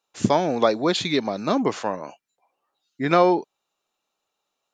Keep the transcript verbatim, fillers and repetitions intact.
phone. Like, where'd she get my number from? You know,